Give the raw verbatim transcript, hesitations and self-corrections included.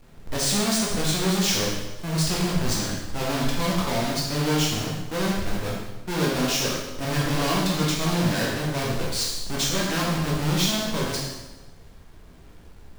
As soon as the pursuit was ashore, he was taken prisoner by one Tom Collins, a Welshman, William Pembroke, who lived on shore, and had belonged to the Toronto Merit in Barbados, which went out in the Venetian post